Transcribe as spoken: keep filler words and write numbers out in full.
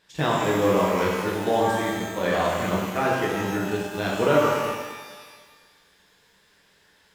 talent they rode up with. There's a long season to play out. You know, guys get injured, this and that, whatever.